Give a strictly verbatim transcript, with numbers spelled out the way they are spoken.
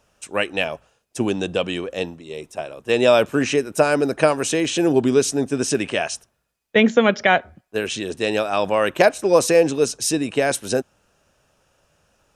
right now to win the W N B A title. Danielle, I appreciate the time and the conversation. We'll be listening to the CityCast. Thanks so much, Scott. There she is, Danielle Alvari. Catch the Los Angeles CityCast present.